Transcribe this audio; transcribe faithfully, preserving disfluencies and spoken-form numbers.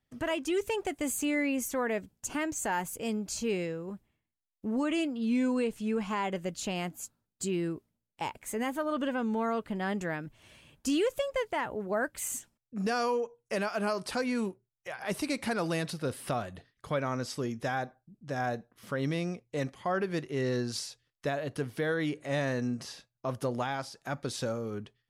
but I do think that the series sort of tempts us into, wouldn't you, if you had the chance, do X? And that's a little bit of a moral conundrum. Do you think that that works? No, and, I, and I'll tell you, I think it kind of lands with a thud, quite honestly, that that framing. And part of it is that at the very end of the last episode,